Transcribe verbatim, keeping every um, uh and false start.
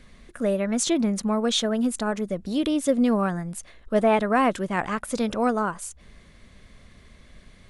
Later, Mister Dinsmore was showing his daughter the beauties of New Orleans, where they had arrived without accident or loss.